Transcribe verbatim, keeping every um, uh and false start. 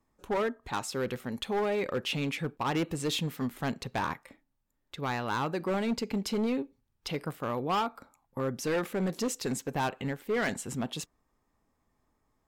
pass her a different toy, or change her body position from front to back? Do I allow the groaning to continue, take her for a walk, or observe from a distance without interference as much as possible?